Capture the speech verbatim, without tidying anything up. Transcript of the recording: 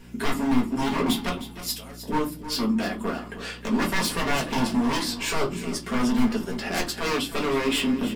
Government leaders, but starts with some background. And with us for that is Maurice Schulten. He's president of the Taxpayers Federation of